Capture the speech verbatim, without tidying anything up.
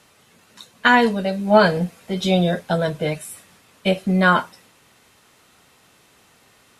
I would have won the Junior Olympics if not.